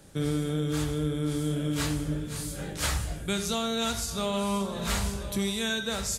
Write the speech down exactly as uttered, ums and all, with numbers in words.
بذار دستا توی دست